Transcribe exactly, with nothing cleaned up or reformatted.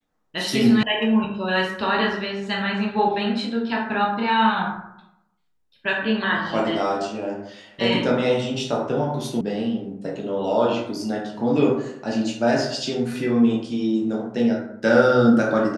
Acho que isso não Sim, é muito. A história, às vezes, é mais envolvente do que a própria, que a própria imagem, né? qualidade, é. É que É, também a gente está tão acostumado bem tecnológicos, né, que quando a gente vai assistir um filme que não tenha tanta qualidade,